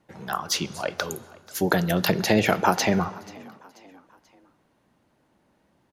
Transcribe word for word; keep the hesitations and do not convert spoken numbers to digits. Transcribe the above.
衙前圍道附近有停車場泊車嗎